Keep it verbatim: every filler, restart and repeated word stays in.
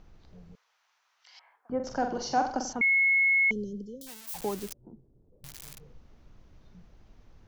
Детская площадка самая, где она находится?